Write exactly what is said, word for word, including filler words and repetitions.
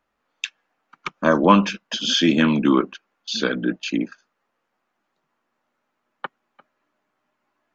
"I want to see him do it," said the chief.